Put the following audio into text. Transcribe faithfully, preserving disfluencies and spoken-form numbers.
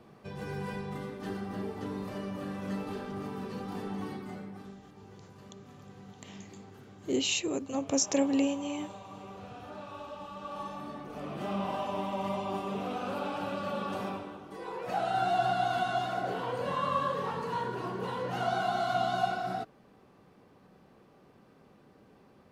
Еще одно поздравление.